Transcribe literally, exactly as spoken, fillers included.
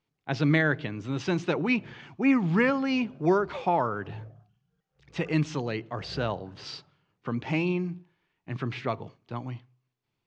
as Americans, in the sense that we, we really work hard to insulate ourselves from pain and from struggle, don't we?